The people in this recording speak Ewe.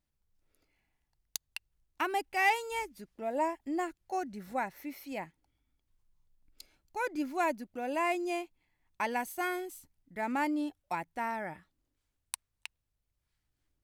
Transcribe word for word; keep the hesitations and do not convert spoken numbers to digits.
Ame kae nye dukplɔla na Côte d'Ivoire fifia? Côte d'Ivoire dukplɔlae nye Alassane Dramane Ouattara.